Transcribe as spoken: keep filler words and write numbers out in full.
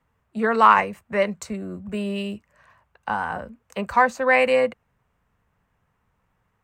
your life than to be uh, incarcerated